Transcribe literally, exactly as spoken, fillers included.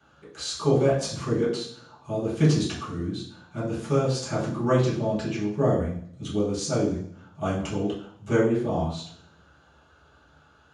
Corvettes and frigates are the fittest to cruise, and the first have the great advantage of rowing as well as sailing, I am told, very fast.